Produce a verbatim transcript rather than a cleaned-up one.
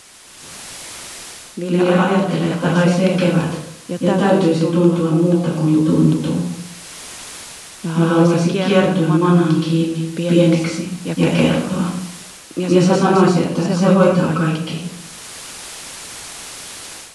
Vilja ajattelee, että haisee kevät ja täytyisi tuntua muuta kuin tuntuu. Ja haluaisi kiertyä manan kiinni pieneksi ja kertoa. Ja se sanoisi, että se hoitaa kaikki.